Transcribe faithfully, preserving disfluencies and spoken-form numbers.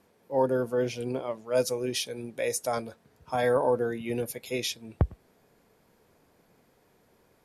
order version of resolution based on higher order unification.